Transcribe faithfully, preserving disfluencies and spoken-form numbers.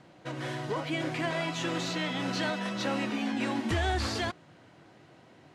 我偏开出生长，超越平庸的伤。